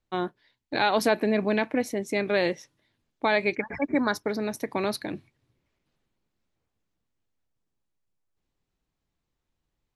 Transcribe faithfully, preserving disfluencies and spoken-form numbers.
a- a- o sea, tener buena presencia en redes para que crezca y que más personas te conozcan.